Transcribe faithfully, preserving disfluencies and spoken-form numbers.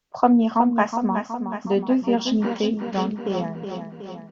Premier embrassement de deux virginités dans le théâtre.